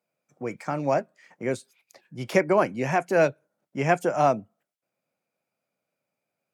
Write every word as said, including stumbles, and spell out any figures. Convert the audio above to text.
wait, con what? He goes, you kept going. You have to, you have to, um,